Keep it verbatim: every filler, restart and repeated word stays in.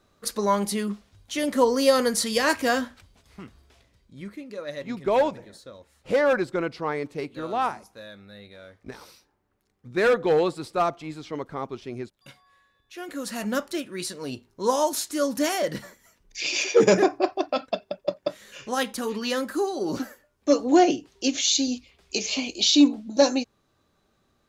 belong to? Junko, Leon, and Sayaka. Hmm. You can go ahead and you go there. Yourself. Herod is going to try and take no, your life. Them. There you go. Now, their goal is to stop Jesus from accomplishing his... Junko's had an update recently. Lol's still dead. Like, totally uncool. But wait, if she... If she... she that means...